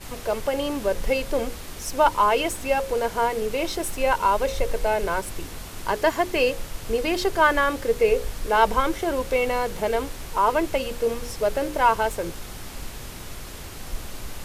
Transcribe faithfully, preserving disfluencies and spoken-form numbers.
कम्पनीं वर्धयितुं स्व आयस्य पुनः निवेशस्य आवश्यकता नास्ति, अतः ते निवेशकानां कृते लाभांशरूपेण धनम् आवंटयितुं स्वतन्त्राः सन्ति।